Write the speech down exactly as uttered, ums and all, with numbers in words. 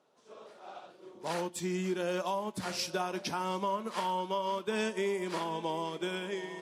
با تیر آتش در کمان آماده ایم آماده ایم